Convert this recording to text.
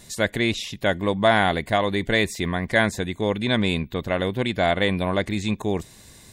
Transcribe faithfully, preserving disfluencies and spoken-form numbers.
Sta crescita globale, calo dei prezzi e mancanza di coordinamento tra le autorità rendono la crisi in corso